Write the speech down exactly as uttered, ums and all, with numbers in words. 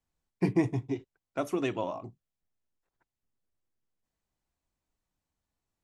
That's where they belong.